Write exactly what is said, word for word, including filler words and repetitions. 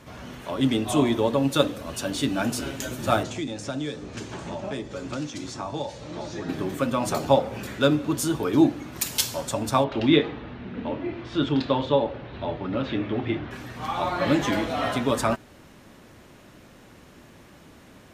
哦，一名住于罗东镇哦陈姓男子，在去年三月哦被本分局查获哦混毒分装厂后，仍不知悔悟，哦重操毒业，哦四处兜售哦混合型毒品，哦本分局经过长。